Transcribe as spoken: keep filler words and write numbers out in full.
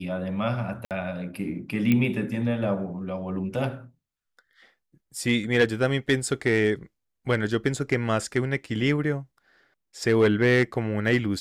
Y además, ¿hasta qué, qué límite tiene la, vo- la voluntad? Sí, mira, yo también pienso que, bueno, yo pienso que más que un equilibrio, se vuelve como una ilusión